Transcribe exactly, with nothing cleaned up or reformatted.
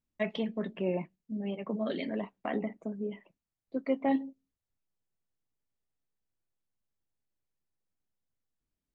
Aquí es porque me viene como doliendo la espalda estos días. ¿Tú qué tal?